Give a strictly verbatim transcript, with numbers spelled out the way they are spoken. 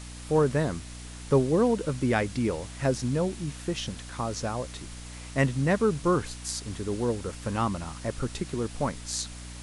For them, the world of the ideal has no efficient causality, and never bursts into the world of phenomena at particular points,